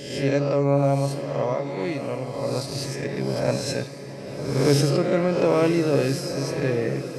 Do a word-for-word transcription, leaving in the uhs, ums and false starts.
Y luego damos el trabajo y no a lo mejor las cosas que te gustan hacer. Pues es totalmente válido, es este